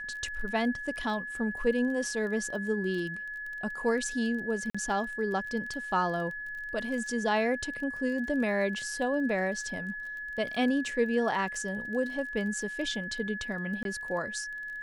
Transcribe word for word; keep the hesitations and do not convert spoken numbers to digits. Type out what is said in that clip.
to prevent the Count from quitting the service of the League, a course he was himself reluctant to follow, but his desire to conclude the marriage so embarrassed him that any trivial accident would have been sufficient to determine his course.